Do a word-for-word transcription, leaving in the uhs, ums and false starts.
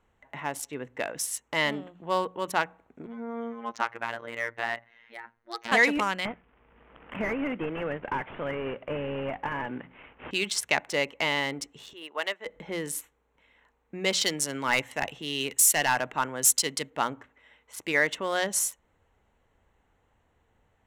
has to do with ghosts, and Mm. we'll we'll talk mm, we'll talk about it later. But Yeah, we'll touch Harry upon it. Harry Houdini was actually a um, huge skeptic, and he one of his missions in life that he set out upon was to debunk spiritualists